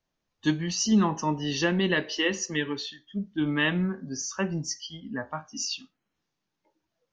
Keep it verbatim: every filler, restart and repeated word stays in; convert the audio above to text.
Debussy n'entendit jamais la pièce mais reçut tout de même de Stravinsky la partition.